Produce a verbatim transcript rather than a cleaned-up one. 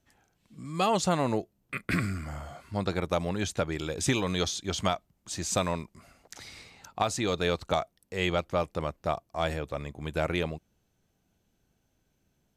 Mä oon sanonut monta kertaa mun ystäville, silloin jos, jos mä siis sanon asioita, jotka eivät välttämättä aiheuta niin kuin mitään riemua.